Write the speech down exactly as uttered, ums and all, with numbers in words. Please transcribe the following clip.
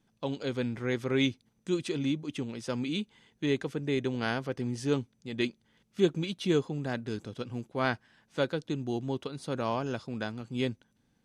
Ông Evan Revery, cựu trợ lý Bộ trưởng Ngoại giao Mỹ về các vấn đề Đông Á và Thái Bình Dương, nhận định việc Mỹ-Triều không đạt được thỏa thuận hôm qua và các tuyên bố mâu thuẫn sau đó là không đáng ngạc nhiên.